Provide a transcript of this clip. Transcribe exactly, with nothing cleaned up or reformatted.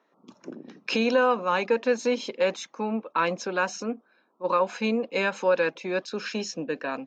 Keeler weigerte sich, Edgecumbe einzulassen, woraufhin er vor der Tür zu schießen begann.